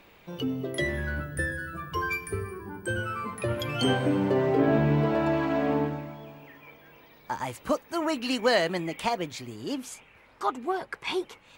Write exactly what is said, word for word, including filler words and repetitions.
I've put the wiggly worm in the cabbage leaves. Good work, Peek.